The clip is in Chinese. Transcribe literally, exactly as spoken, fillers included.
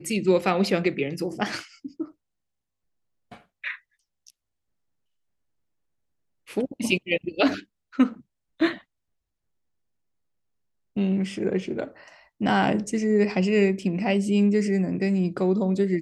自己做饭，我喜欢给别人做饭。服务型人格。嗯，是的，是的，那就是还是挺开心，就是能跟你沟通，就是